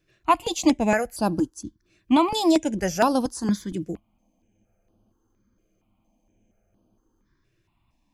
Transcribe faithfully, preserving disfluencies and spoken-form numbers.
Отличный поворот событий, но мне некогда жаловаться на судьбу.